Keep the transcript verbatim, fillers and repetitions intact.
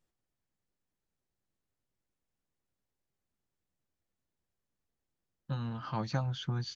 嗯，好像说是。